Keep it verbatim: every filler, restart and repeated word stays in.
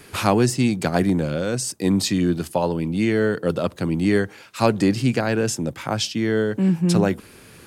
How is he guiding us into the following year or the upcoming year? How did he guide us in the past year mm-hmm. to like